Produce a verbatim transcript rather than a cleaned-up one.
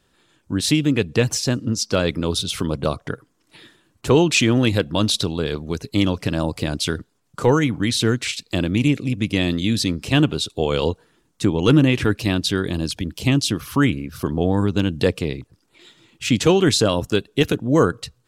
receiving a death sentence diagnosis from a doctor. Told she only had months to live with anal canal cancer, Corey researched and immediately began using cannabis oil to eliminate her cancer and has been cancer-free for more than a decade. She told herself that if it worked,